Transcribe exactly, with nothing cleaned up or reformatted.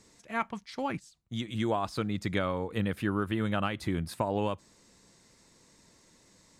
app of choice. You, you also need to go, and if you're reviewing on iTunes, follow up